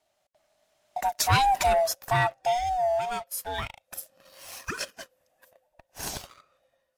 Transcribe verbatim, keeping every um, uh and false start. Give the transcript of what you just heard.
The train comes thirteen minutes late.